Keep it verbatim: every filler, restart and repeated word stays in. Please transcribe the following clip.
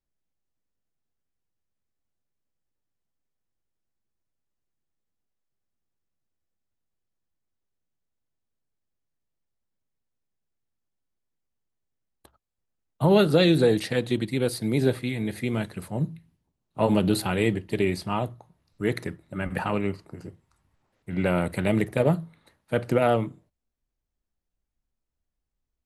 هو زيه زي الشات جي بي تي، بس الميزه فيه ان فيه ميكروفون. اول ما تدوس عليه بيبتدي يسمعك ويكتب تمام، بيحول الكلام لكتابه. فبتبقى